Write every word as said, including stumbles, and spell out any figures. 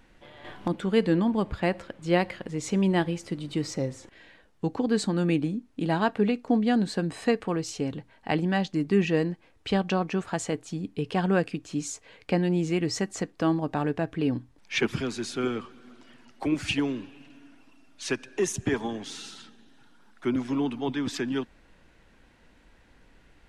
entouré de nombreux prêtres, diacres et séminaristes du diocèse. Au cours de son homélie, il a rappelé combien nous sommes faits pour le ciel, à l'image des deux jeunes, Pier Giorgio Frassati et Carlo Acutis, canonisés le sept septembre par le pape Léon. Chers frères et sœurs, confions cette espérance que nous voulons demander au Seigneur.